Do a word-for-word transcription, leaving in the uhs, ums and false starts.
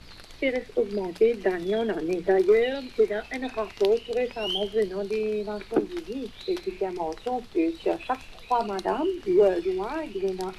Seres augmentées d'années en année. D'ailleurs, c'est un rapport tout récemment venant des Nations Unies et qui fait mention que sur chaque trois madames, le loin, il y en a